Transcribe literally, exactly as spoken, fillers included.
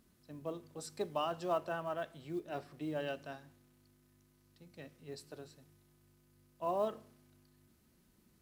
Simple. उसके बाद जो आता है हमारा यू एफ डी आ जाता है, ठीक है, ये इस तरह से। और